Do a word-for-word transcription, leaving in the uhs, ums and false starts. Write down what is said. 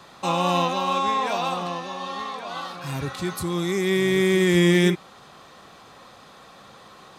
هر کی تو این